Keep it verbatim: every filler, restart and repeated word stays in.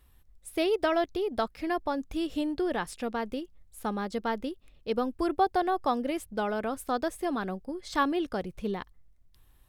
ସେଇ ଦଳଟି ଦକ୍ଷିଣପନ୍ଥୀ ହିନ୍ଦୁ ରାଷ୍ଟ୍ରବାଦୀ, ସମାଜବାଦୀ ଏବଂ ପୂର୍ବତନ କଂଗ୍ରେସ ଦଳର ସଦସ୍ୟମାନଙ୍କୁ ସାମିଲ କରିଥିଲା ।